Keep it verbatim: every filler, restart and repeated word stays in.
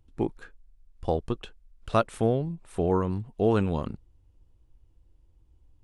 book, pulpit, platform, forum, all in one.